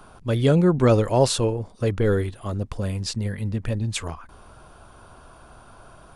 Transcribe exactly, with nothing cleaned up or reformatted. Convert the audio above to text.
My younger brother also lay buried on the plains near Independence Rock.